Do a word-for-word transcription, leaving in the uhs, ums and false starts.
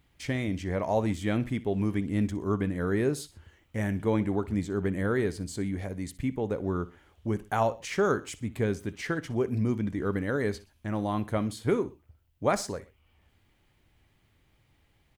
change. You had all these young people moving into urban areas and going to work in these urban areas. And so you had these people that were without church because the church wouldn't move into the urban areas. And along comes who? Wesley.